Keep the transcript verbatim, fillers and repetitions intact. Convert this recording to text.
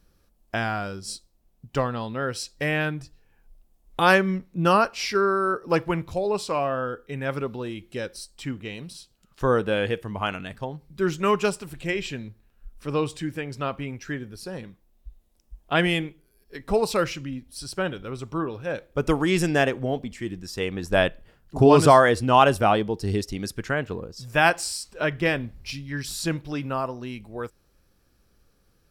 as Darnell Nurse. And I'm not sure, like when Kolesar inevitably gets two games. For the hit from behind on Ekholm? There's no justification for those two things not being treated the same. I mean, Kolesar should be suspended. That was a brutal hit. But the reason that it won't be treated the same is that Kolesar is, is not as valuable to his team as Pietrangelo is. That's, again, you're simply not a league worth